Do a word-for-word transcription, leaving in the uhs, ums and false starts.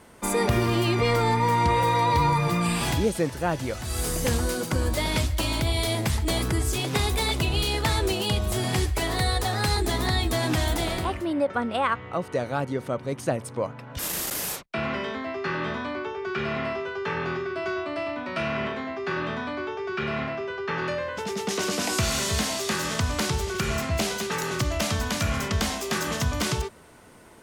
イエセントラディオ。Hackme on Air auf der Radiofabrik Salzburg.